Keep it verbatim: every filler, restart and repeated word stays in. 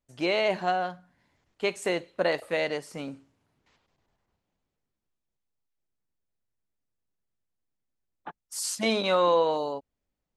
Guerra? O que que você prefere assim? Sim,